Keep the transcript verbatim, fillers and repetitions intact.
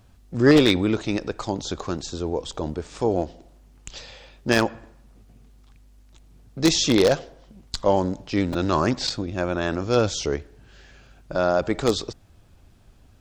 Really, we're looking at the consequences of what's gone before. Now, this year, on June the ninth, we have an anniversary, uh, because